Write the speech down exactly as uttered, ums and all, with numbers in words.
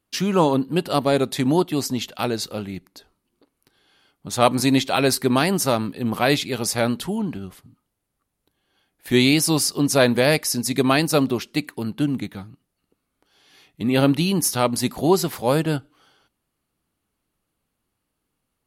Schüler und Mitarbeiter Timotheus nicht alles erlebt? Was haben sie nicht alles gemeinsam im Reich ihres Herrn tun dürfen? Für Jesus und sein Werk sind sie gemeinsam durch dick und dünn gegangen. In ihrem Dienst haben sie große Freude